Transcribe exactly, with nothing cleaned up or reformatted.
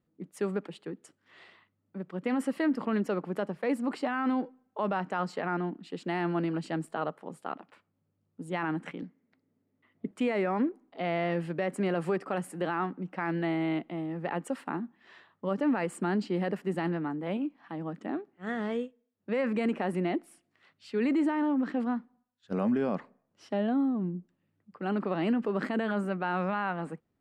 עיצוב בפשטות. ופרטים נוספים תוכלו למצוא בקבוצת הפייסבוק שלנו, או באתר שלנו, ששניהם עונים לשם סטארט-אפ פור סטארט-אפ. אז יאללה, נתחיל. איתי היום, ובעצם ילוו את כל הסדרה מכאן ועד סופה, רותם וייסמן, שהיא Head of Design ב-Monday. היי רותם. היי. ויבגני קזינץ, שהוא לי דיזיינר בחברה. שלום ליאור. שלום. כולנו כבר היינו פה בחדר הזה בעבר, אז